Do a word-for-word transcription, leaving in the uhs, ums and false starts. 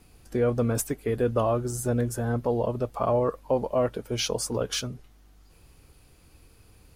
of domesticated dogs is an example of the power of artificial selection.